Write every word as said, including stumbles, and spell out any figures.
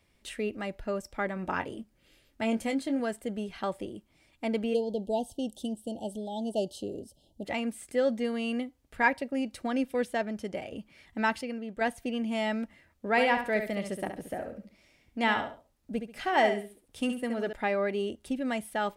treat my postpartum body. My intention was to be healthy and to be able to breastfeed Kingston as long as I choose, which I am still doing practically twenty-four seven today. I'm actually going to be breastfeeding him right, right after, after I finish this episode. episode. Now, because Kingston was a priority, keeping myself